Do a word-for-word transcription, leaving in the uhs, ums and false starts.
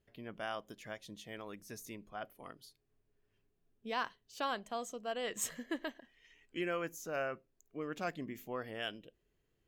talking about the Traction Channel existing platforms. Yeah. Sean, tell us what that is. You know, it's uh, when we were talking beforehand,